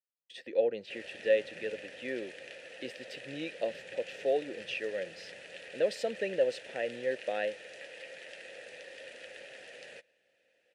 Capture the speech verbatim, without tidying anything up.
to the audience here today together with you is the technique of portfolio insurance. And that was something that was pioneered by